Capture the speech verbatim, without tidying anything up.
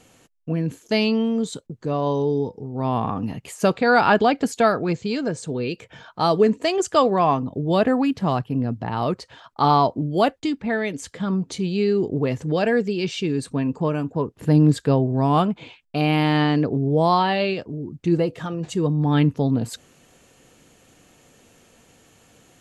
when things go wrong. So, Kara, I'd like to start with you this week. Uh, when things go wrong, what are we talking about? Uh, what do parents come to you with? What are the issues when, quote unquote, things go wrong? And why do they come to a mindfulness